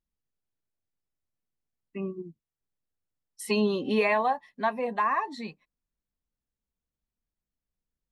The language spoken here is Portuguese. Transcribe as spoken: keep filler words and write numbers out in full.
Sim, sim, e ela, na verdade,